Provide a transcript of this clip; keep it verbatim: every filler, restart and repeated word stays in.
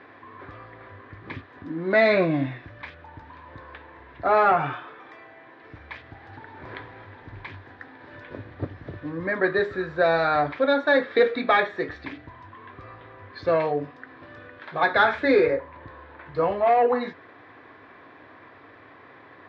Man. Ah. Remember, this is, uh, what did I say? fifty by sixty. So, like I said, don't always